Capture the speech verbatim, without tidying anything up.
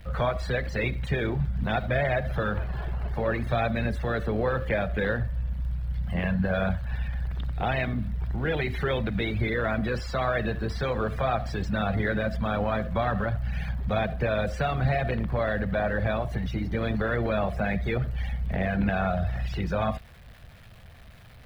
Caught six, eight two. Not bad for forty-five minutes worth of work out there. And uh, I am really thrilled to be here. I'm just sorry that the Silver Fox is not here. That's my wife, Barbara. But uh, some have inquired about her health, and she's doing very well, thank you. And uh, she's off.